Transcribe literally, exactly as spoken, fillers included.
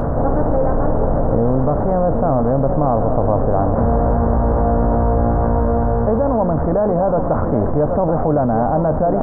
والبقية بس بين بس ما أعرف التفاصيل عنه. إذن ومن خلال هذا التحقيق يتضح لنا أن تاريخ